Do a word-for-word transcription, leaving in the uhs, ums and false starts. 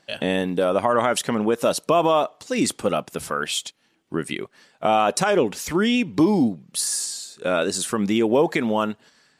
Yeah. And uh, the Hardo Hive's coming with us. Bubba, please put up the first review. Uh, titled Three Boobs. Uh, this is from The Awoken One.